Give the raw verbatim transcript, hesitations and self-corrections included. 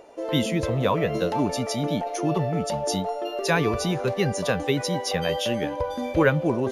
必须从遥远的陆基基地出动预警机、加油机和电子战飞机前来支援，不然不如